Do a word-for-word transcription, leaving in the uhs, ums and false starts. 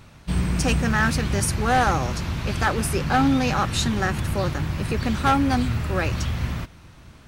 take them out of this world, if that was the only option left for them. If you can home them, great.